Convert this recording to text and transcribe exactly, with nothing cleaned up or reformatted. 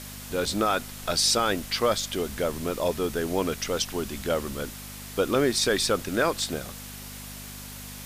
does not assign trust to a government, although they want a trustworthy government. But let me say something else now.